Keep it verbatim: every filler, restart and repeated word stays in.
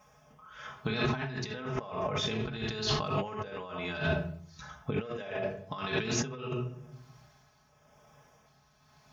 We can find the general form for similarities for more than one year. We know that on a principal